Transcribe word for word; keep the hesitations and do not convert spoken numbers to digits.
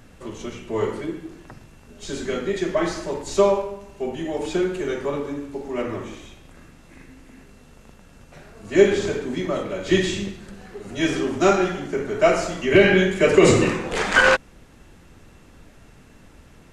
Twórczość poety. Czy zgadniecie Państwo, co pobiło wszelkie rekordy popularności? Wiersze Tuwima dla dzieci w niezrównanej interpretacji Ireny Kwiatkowskiej.